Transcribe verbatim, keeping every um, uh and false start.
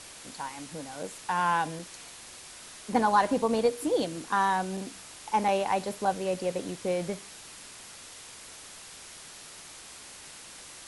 time, who knows? Um, than a lot of people made it seem. Um, and I, I just love the idea that you could